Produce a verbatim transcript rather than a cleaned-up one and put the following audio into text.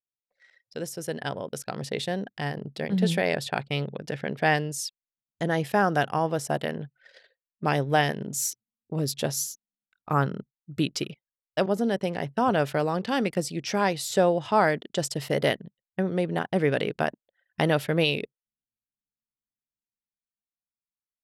So this was in Elul, this conversation. And during mm-hmm. Tishrei, I was talking with different friends. And I found that all of a sudden, my lens was just on B T. It wasn't a thing I thought of for a long time because you try so hard just to fit in. I mean, maybe not everybody, but I know for me,